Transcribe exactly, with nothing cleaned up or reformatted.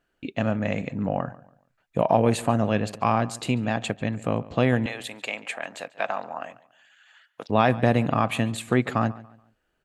M M A, and more. You'll always find the latest odds, team matchup info, player news, and game trends at BetOnline. With live betting options, free content,